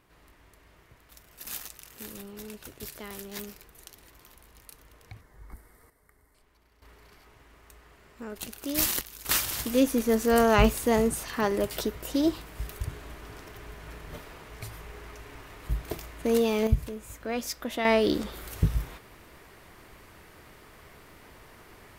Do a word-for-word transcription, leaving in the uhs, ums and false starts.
Ini ikannya. Hello Kitty. This is also licensed Hello Kitty. So yeah, this is Grace Crochet.